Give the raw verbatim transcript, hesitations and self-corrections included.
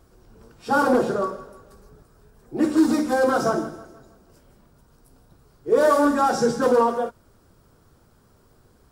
Sharmashra, Nikki ji Kamasan, A. Olga system.